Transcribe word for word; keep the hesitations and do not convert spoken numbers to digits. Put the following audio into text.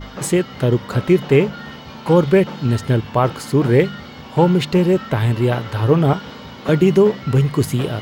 ᱥᱮᱫ ᱛᱟᱹᱨᱩᱵᱽ ᱠᱷᱟᱹᱛᱤᱨ ᱛᱮ ᱠᱚᱨᱵᱮᱴ ᱱᱮᱥᱱᱟᱞ ᱯᱟᱨᱠ ᱥᱩᱨ ᱨᱮ ᱦᱳᱢᱥᱴᱮ ᱨᱮ ᱛᱟᱦᱮᱱ ᱨᱮᱭᱟᱜ ᱫᱷᱟᱨᱚᱱᱟ ᱟᱹᱰᱤ ᱫᱚ ᱵᱟᱹᱧ ᱠᱩᱥᱤᱭᱟᱜᱼᱟ ᱾